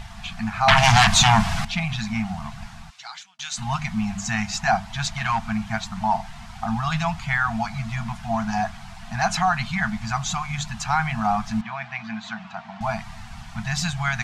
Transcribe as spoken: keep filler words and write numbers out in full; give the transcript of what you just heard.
and how do I want to change his game a little bit. Josh will just look at me and say, Steph, just get open and catch the ball. I really don't care what you do before that. And that's hard to hear because I'm so used to timing routes and doing things in a certain type of way. But this is where the